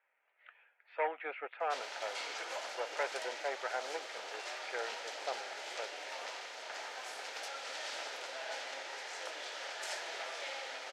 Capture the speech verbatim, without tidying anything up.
Soldiers' Retirement Home, where President Abraham Lincoln lived during his summer as president.